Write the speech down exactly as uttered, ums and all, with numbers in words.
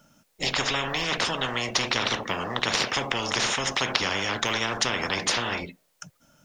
I gyflawni economi di-garbon, gall pobl ddiffodd plygiau a goleuadau yn eu tai.